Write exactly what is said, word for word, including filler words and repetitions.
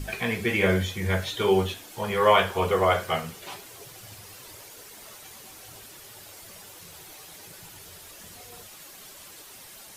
any videos you have stored on your iPod or iPhone.